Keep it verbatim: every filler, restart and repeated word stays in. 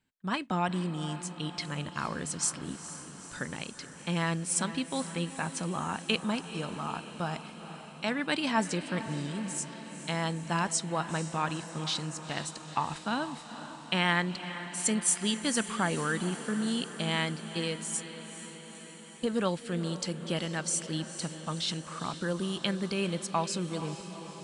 My body needs eight to nine hours of sleep per night, and some people think that's a lot. It might be a lot, but everybody has different needs, and that's what my body functions best off of. And since sleep is a priority for me and it's pivotal for me to get enough sleep to function properly in the day, and it's also really